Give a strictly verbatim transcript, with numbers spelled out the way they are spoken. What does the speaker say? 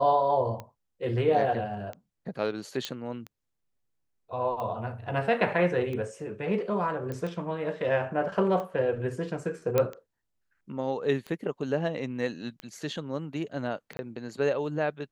اه اه اللي هي. آه، كانت كانت على بلاي ستيشن واحد. اه انا انا فاكر حاجه زي دي، بس بعيد قوي على بلاي ستيشن واحد يا اخي، احنا دخلنا في بلاي ستيشن ستة دلوقتي. ما هو الفكرة كلها ان البلاي ستيشن واحد دي انا كان بالنسبة لي اول لعبة